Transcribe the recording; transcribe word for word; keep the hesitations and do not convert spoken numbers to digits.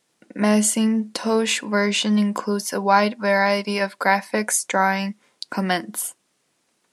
Macintosh version includes a wide variety of graphics, drawing, comments.